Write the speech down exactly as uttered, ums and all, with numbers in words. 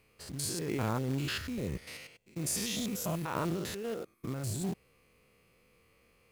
diese Jahre nicht spielen. Inzwischen von andere, man sucht